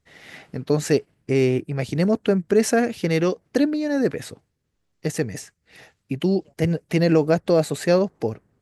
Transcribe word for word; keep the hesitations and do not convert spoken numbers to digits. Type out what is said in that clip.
Entonces, eh, imaginemos tu empresa generó tres millones de pesos ese mes y tú ten- tienes los gastos asociados por